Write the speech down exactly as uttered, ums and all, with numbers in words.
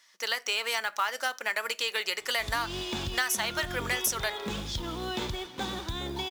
இதுல தேவையான பாதுகாப்பு நடவடிக்கைகள் எடுக்கலன்னா நான் சைபர் கிரிமினல் ஸ்டூடெண்ட்.